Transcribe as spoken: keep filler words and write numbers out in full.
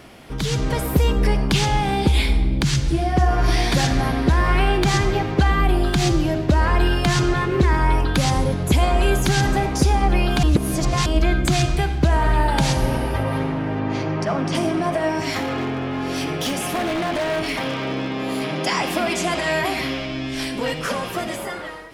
Keep a secret, kid. Yeah. Got my mind on your body and your body on my mind. Got a taste for the cherry, so I need to take a bite. Don't tell your mother. Kiss one another. Die for each other. We're cold for the summer.